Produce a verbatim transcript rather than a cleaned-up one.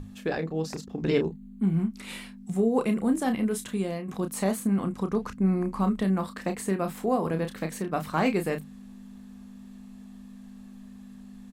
für ein großes Problem. Mhm. Wo in unseren industriellen Prozessen und Produkten kommt denn noch Quecksilber vor oder wird Quecksilber freigesetzt?